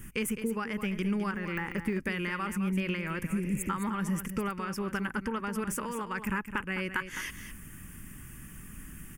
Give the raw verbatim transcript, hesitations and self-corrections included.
esikuva etenkin nuorille tyypeille ja varsinkin niille, joita kiinnostaa mahdollisesti tulevaisuudessa olla vaikka räppäreitä.